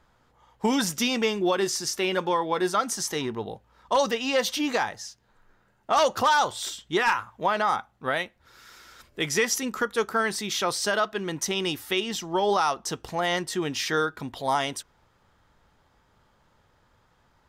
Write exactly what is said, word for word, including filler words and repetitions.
Who's deeming what is sustainable or what is unsustainable? Oh, the E S G guys. Oh, Klaus. Yeah, why not, right? Existing cryptocurrencies shall set up and maintain a phased rollout to plan to ensure compliance.